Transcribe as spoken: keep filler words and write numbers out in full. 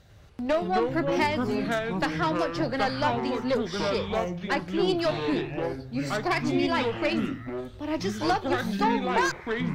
No one prepares you for how much you're gonna love these little shits. I clean your poop. You scratch me like crazy, but I just love you so much.